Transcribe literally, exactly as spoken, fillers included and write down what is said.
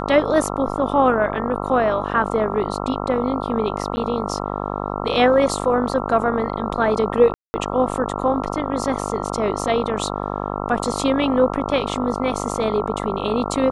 Doubtless both the horror and recoil have their roots deep down in human experience. The earliest forms of government implied a group which offered competent resistance to outsiders, but assuming no protection was necessary between any two